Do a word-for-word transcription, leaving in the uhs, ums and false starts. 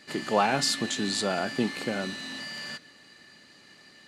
glass, which is uh, I think um,